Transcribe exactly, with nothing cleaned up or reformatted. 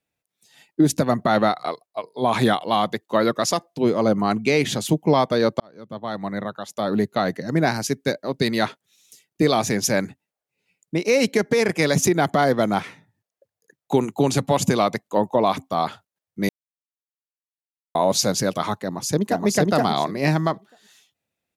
ystävänpäivälahjalaatikkoa, joka sattui olemaan geisha-suklaata, jota, jota vaimoni rakastaa yli kaiken. Ja minähän sitten otin ja tilasin sen. Niin eikö perkele sinä päivänä, kun, kun se postilaatikkoon kolahtaa, niin ole sen sieltä hakemassa. Ja mikä, mikä, mikä tämä on? Niin eihän mä...